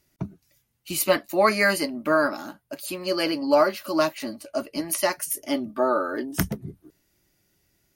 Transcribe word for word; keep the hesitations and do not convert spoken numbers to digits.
He spent four years in Burma, accumulating large collections of insects and birds.